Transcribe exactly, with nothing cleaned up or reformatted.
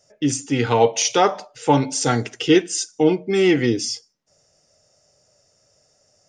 ist die Hauptstadt von Sankt Kitts und Nevis.